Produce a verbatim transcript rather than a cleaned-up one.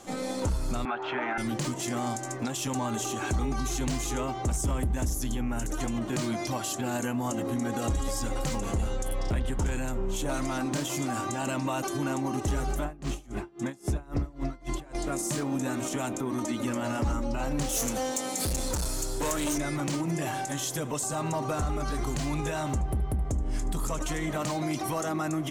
من بچه همین کوچه‌ام نشو مال شهرم گوشه موشا اصای دسته یه مرد که مونده روی پاش قهرمان بی مدالی که زده خونه دا اگه برم شرمنده شونم نرم باید خونم و رو جدول میشونم مثل همه اونا که کت بسته بودن شاید دو رو دیگه منم هم بند میشونم با این همه مونده اشتباسم ما به همه بگو موندم تو خاک ایران امیدوارم منو